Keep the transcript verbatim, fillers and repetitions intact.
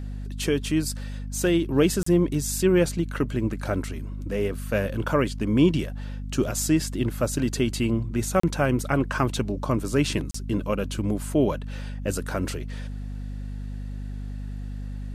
churches say racism is seriously crippling the country. They have uh, encouraged the media to assist in facilitating the sometimes uncomfortable conversations in order to move forward as a country.